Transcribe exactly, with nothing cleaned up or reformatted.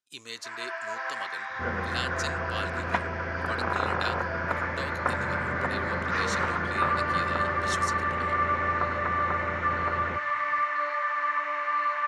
ഇമേജിന്റെ മൂത്ത മകൻ ലാച്ചൻ പാൽഗിഗർ വടക്കൻ ലഡാക്ക്, റുണ്ടോക് എന്നിവ ഉൾപ്പെടെയുള്ള പ്രദേശങ്ങൾ കീഴടക്കിയതായി വിശ്വസിക്കപ്പെടുന്നു.